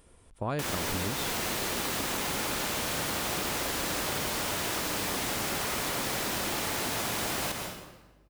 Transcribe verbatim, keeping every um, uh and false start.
fire companies